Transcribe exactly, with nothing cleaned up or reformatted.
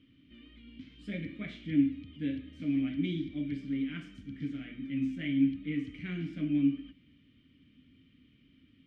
So the question that someone like me obviously asks, because I'm insane, is can someone